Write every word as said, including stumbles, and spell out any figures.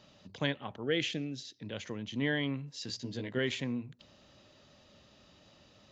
plant operations, industrial engineering, systems integration,